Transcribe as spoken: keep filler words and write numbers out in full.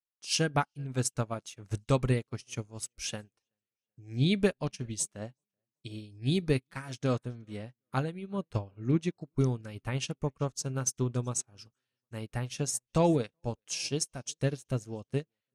trzeba inwestować w dobry jakościowo sprzęt. Niby oczywiste i niby każdy o tym wie, ale mimo to ludzie kupują najtańsze pokrowce na stół do masażu, najtańsze stoły po trzysta czterysta złotych,